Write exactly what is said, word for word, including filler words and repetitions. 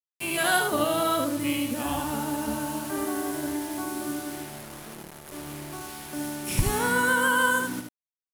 holy God. Come